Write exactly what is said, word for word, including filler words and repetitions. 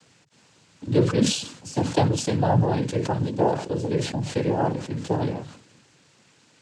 De plus, certains de ses membres étaient candidats aux élections fédérales ultérieures.